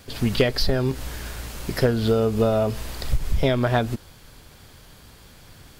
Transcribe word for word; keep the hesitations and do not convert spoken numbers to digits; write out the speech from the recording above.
just rejects him because of uh, him having